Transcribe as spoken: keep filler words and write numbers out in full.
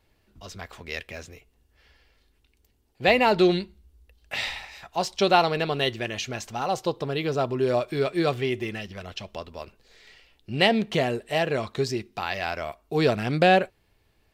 az meg fog érkezni. Wijnaldum, azt csodálom, hogy nem a negyvenes mezt választottam, mert igazából ő a, ő, a, ő a vé dé negyven a csapatban. Nem kell erre a középpályára olyan ember,